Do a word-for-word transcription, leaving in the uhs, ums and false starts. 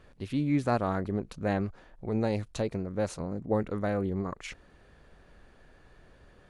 If you use that argument to them when they have taken the vessel, it won't avail you much.